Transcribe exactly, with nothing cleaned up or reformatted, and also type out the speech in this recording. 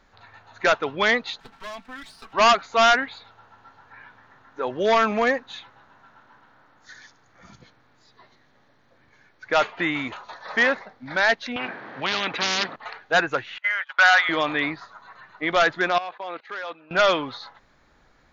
It's got the winch, the bumpers, the rock sliders, the Warn winch. It's got the fifth matching wheel and tire. That is a huge value on these. Anybody that's been off on the trail knows